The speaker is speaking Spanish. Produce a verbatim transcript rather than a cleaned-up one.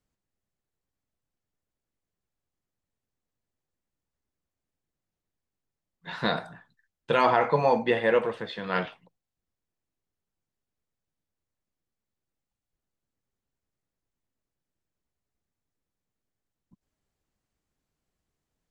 Ajá. Trabajar como viajero profesional.